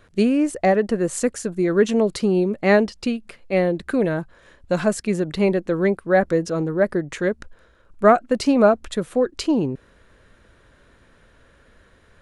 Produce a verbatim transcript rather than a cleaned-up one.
These, added to the six of the original team and Teak and Kuna the Huskies obtained at the Rink Rapids on the record trip, brought the team up to fourteen.